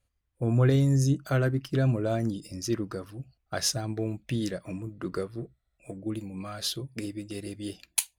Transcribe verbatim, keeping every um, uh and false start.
Omulenzi alabikira mu langi enzirugavu asamba omupiira omuddugavu oguli mu maaso g'ebigere bye.